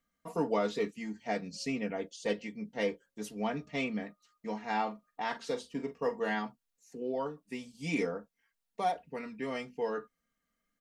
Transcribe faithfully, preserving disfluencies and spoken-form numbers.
offer was, if you hadn't seen it, I said you can pay this one payment. You'll have access to the program for the year. But what I'm doing for